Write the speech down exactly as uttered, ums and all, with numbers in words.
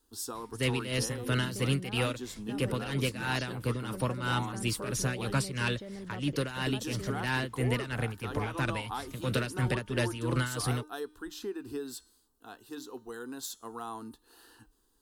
débiles en zonas del interior y que podrán llegar, aunque de una forma más dispersa y ocasional, al litoral y que en general tenderán a remitir por la tarde. En cuanto a las temperaturas diurnas, hoy no...